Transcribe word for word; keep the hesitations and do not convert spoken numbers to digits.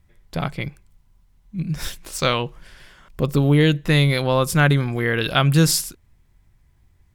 docking. So, but the weird thing, well, it's not even weird. I'm just,